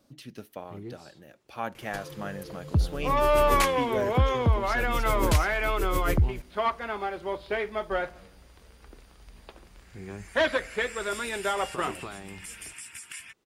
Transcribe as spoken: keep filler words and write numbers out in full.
To the fog dot net podcast. My name is Michael Swain. Oh, oh I don't know. I don't know. I keep talking. I might as well save my breath. Here's a kid with a million dollar promise.